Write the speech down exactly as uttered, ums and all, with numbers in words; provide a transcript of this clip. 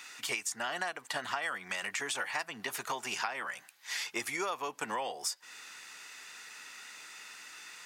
indicates nine out of ten hiring managers are having difficulty hiring. If you have open roles,